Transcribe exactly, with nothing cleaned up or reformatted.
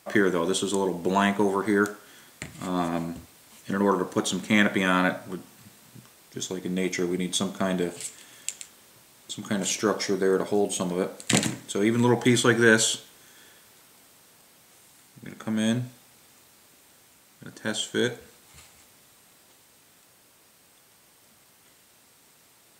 Up here though, this is a little blank over here. Um, and in order to put some canopy on it, just like in nature, we need some kind of some kind of structure there to hold some of it. So even a little piece like this, I'm going to come in, I'm going to test fit.